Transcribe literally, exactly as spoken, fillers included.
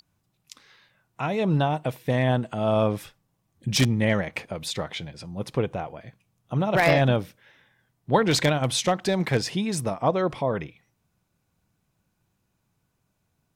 I am not a fan of generic obstructionism. Let's put it that way. I'm not a right. fan of, we're just going to obstruct him because he's the other party.